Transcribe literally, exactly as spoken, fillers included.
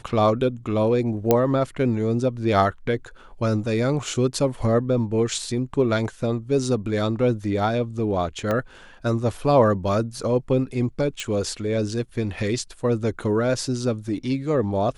clouded, glowing, warm afternoons of the Arctic, when the young shoots of herb and bush seemed to lengthen visibly under the eye of the watcher, and the flower buds opened impetuously as if in haste for the caresses of the eager moth